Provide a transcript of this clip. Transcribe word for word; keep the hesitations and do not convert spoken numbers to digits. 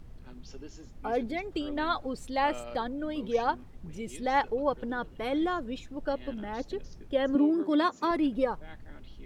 Argentina उसलै सटन्न होई गेआ जिसलै ओह् अपना पैह्ला विश्व कप मैच कैमरून कोला हारी गेआ।